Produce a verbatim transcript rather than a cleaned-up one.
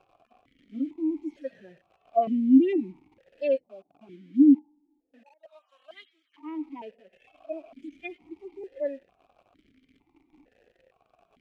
En nu is het van nu. We hebben onze reizigers aankijken. Het is echt een